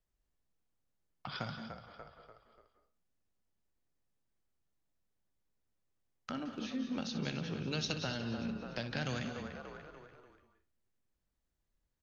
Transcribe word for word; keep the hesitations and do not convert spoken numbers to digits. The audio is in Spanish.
Ajá, ajá, ajá, ajá. Ah, no, pues sí, más o menos. No está tan, tan caro, ¿eh?